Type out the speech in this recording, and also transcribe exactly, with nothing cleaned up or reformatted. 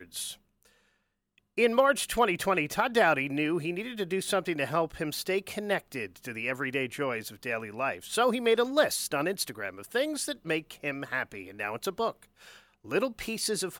In March twenty twenty, Todd Dowdy knew he needed to do something to help him stay connected to the everyday joys of daily life. So he made a list on Instagram of things that make him happy, and now it's a book. Little Pieces of